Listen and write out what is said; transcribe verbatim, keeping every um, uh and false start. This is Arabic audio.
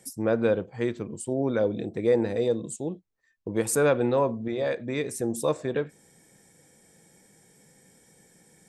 مدى ربحية الأصول أو الإنتاجية النهائية للأصول، وبيحسبها بأن هو بي- بيقسم صافي ربح